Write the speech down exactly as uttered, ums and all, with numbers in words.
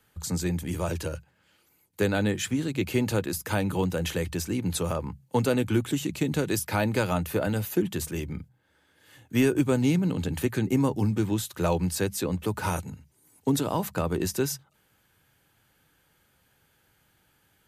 sind wie Walter. Denn eine schwierige Kindheit ist kein Grund, ein schlechtes Leben zu haben. Und eine glückliche Kindheit ist kein Garant für ein erfülltes Leben. Wir übernehmen und entwickeln immer unbewusst Glaubenssätze und Blockaden. Unsere Aufgabe ist es,